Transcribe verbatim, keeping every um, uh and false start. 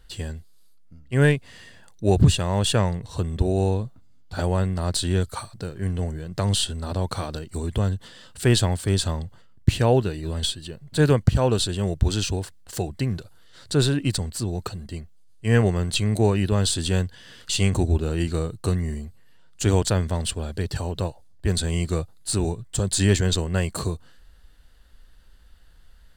天，因为我不想要像很多台湾拿职业卡的运动员，当时拿到卡的有一段非常非常飘的一段时间。这段飘的时间，我不是说否定的，这是一种自我肯定。因为我们经过一段时间辛辛苦苦的一个耕耘，最后绽放出来，被挑到，变成一个自我职业选手那一刻，